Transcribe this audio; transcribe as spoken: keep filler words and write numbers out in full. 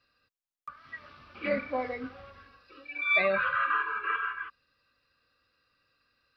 You're recording. Fail.